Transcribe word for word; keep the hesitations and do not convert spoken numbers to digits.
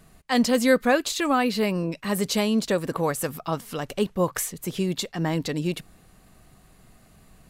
And has your approach to writing, has it changed over the course of, of like eight books? It's a huge amount and a huge